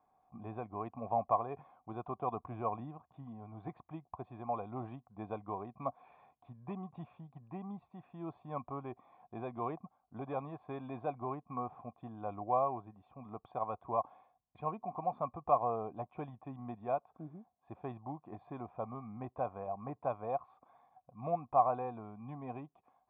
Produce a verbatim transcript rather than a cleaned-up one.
les algorithmes, on va en parler. Vous êtes auteur de plusieurs livres qui nous expliquent précisément la logique des algorithmes, qui démythifient, qui démystifient aussi un peu les, les algorithmes. Le dernier, c'est « Les algorithmes font-ils la loi ?» aux éditions de l'Observatoire. J'ai envie qu'on commence un peu par euh, l'actualité immédiate. Mmh. C'est Facebook et c'est le fameux métavers, métaverse, monde parallèle numérique.